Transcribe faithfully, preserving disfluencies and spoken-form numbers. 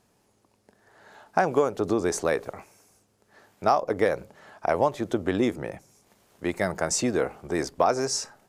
I'm going to do this later. Now again, I want you to believe me. We can consider these bases